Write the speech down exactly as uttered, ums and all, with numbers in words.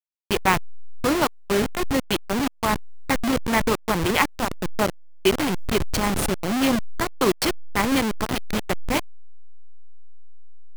địa bàn, phối hợp với các đơn vị có liên quan, đặc biệt là đội quản lý an toàn thực phẩm, tiến hành kiểm tra xử lý nghiêm các tổ chức cá nhân có hành vi tập kết,